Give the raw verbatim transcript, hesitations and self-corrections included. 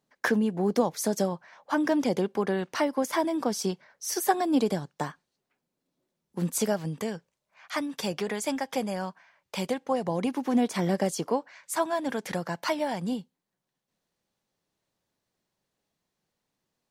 금이 모두 없어져 황금 대들보를 팔고 사는 것이 수상한 일이 되었다. 운치가 문득 한 개규를 생각해내어 대들보의 머리 부분을 잘라가지고 성 안으로 들어가 팔려 하니